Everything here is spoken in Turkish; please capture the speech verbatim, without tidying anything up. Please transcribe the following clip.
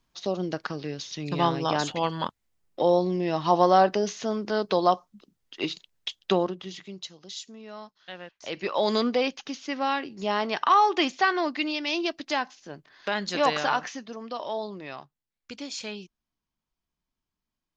zorunda kalıyorsun ya. Vallahi Yani bir- sorma. olmuyor. Havalarda ısındı, dolap e, doğru düzgün çalışmıyor. Evet. E bir onun da etkisi var. Yani aldıysan o gün yemeği yapacaksın. Bence de Yoksa ya. aksi durumda olmuyor. Bir de şey